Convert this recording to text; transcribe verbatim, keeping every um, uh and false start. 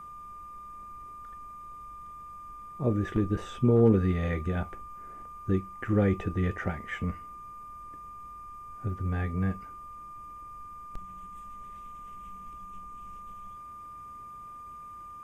Obviously the smaller the air gap, the greater the attraction of the magnet.